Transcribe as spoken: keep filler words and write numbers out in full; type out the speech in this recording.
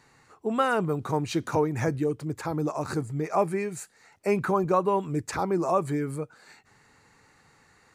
Uman b'mkom shekohen hedyot mitami la'achiv me'aviv, ein kohen gadol mitami la'aviv.